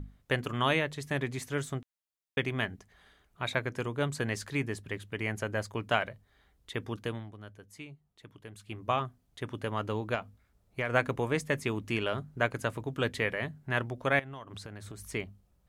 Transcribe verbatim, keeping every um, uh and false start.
Pentru noi, aceste înregistrări sunt un experiment, așa că te rugăm să ne scrii despre experiența de ascultare, ce putem îmbunătăți, ce putem schimba, ce putem adăuga. Iar dacă povestea ți-e utilă, dacă ți-a făcut plăcere, ne-ar bucura enorm să ne susții.